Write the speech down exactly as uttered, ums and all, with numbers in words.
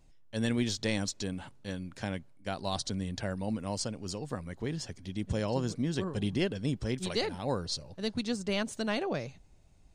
And then we just danced and and kind of got lost in the entire moment. And all of a sudden it was over. I'm like, wait a second, did he play all of his music? But he did. I think he played for he like did. an hour or so. I think we just danced the night away.